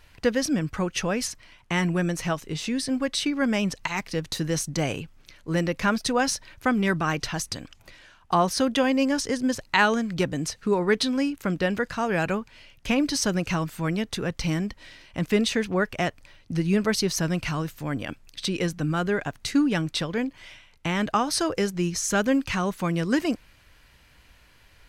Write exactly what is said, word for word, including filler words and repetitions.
activism in pro-choice and women's health issues, in which she remains active to this day. Linda comes to us from nearby Tustin. Also joining us is Miz Allen Gibbons, who originally from Denver, Colorado, came to Southern California to attend and finish her work at the University of Southern California. She is the mother of two young children and also is the Southern California Living